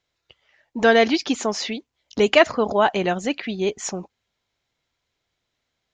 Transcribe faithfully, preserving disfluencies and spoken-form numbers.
Dans la lutte qui s'ensuit, les quatre rois et leurs écuyers sont